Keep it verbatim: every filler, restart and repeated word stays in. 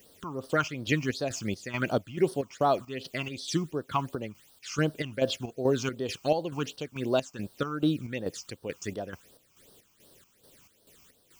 refreshing ginger sesame salmon, a beautiful trout dish, and a super comforting shrimp and vegetable orzo dish, all of which took me less than thirty minutes to put together.